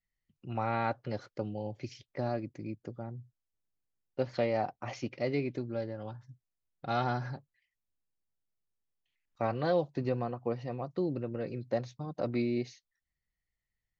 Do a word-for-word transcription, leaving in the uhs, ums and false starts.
mat, nggak ketemu fisika gitu-gitu kan. Terus kayak asik aja gitu belajar masak. Ah, karena waktu zaman aku S M A tuh bener-bener intens banget abis